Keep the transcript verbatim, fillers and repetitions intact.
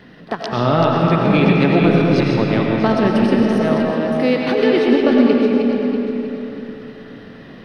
딱. 아, 근데 그게 이제 대법원에서 드시는 거네요? 맞아요, 주셨어요. 그 판결이 주목받는 게